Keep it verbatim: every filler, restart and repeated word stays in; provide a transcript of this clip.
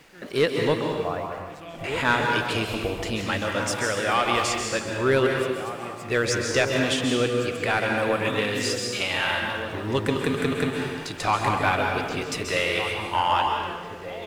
It looked like they have a capable team. I know that's fairly obvious, but really, there's a definition to it. You've got to know what it is, and looking, looking, looking to talking about it with you today on